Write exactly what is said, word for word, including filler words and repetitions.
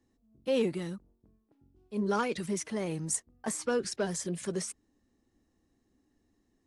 Here you go. In light of his claims, a spokesperson for the